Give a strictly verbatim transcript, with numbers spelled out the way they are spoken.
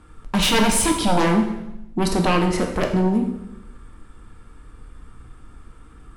"I shall be sick, you know," Mister Darling said threateningly.